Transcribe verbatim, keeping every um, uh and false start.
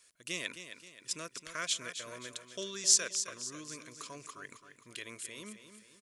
Again, it's not the passionate element wholly set on ruling and conquering and getting fame.